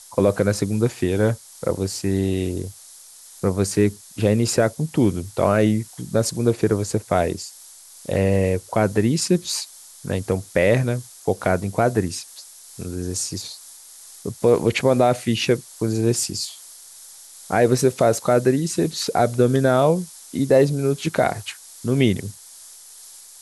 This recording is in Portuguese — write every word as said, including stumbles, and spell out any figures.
coloca na segunda-feira para você para você já iniciar com tudo. Então aí na segunda-feira você faz é, quadríceps, né? Então perna focado em quadríceps, nos exercícios. Eu po- vou te mandar a ficha com os exercícios. Aí você faz quadríceps, abdominal e dez minutos de cardio, no mínimo.